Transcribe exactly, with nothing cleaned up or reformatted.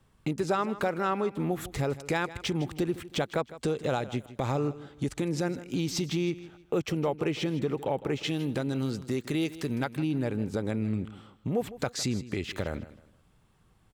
انتظام کرنہٕ آمٕتۍ مُفت ہیلتھ کیمپ چھِ مختلف چیک اپ تہٕ علاجٕک پہل یِتھ کٔنۍ زن ای سی جی، أچھ ہُنٛد آپریشن، دلُک آپریشن، دندن ہٕنٛز دیکھ ریکھ تہٕ نقلی نرٮ۪ن زنگن ہُنٛد مُفت تقسیٖم پیش کران۔